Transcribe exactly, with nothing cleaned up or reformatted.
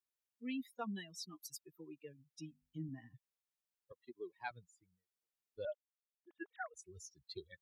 brief thumbnail synopsis before we go deep in there. For people who haven't seen it, the, this is how it's listed to it.